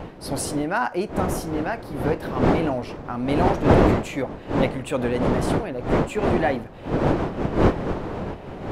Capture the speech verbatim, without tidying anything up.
Son cinéma est un cinéma qui veut être un mélange, un mélange de deux cultures, la culture de l'animation et la culture du live.